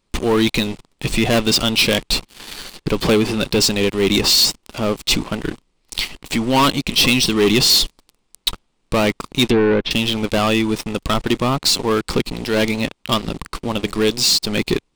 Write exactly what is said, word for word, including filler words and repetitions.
or you can, if you have this unchecked, it'll play within that designated radius of two hundred. If you want, you can change the radius by either changing the value within the property box or clicking and dragging it on the one of the grids to make it